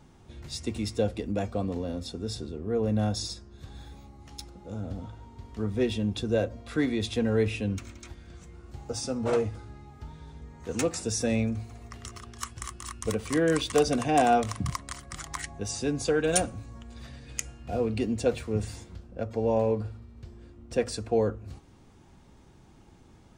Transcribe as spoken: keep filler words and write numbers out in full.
sticky stuff getting back on the lens. So this is a really nice uh, revision to that previous generation assembly that looks the same. But if yours doesn't have this insert in it, I would get in touch with Epilog tech support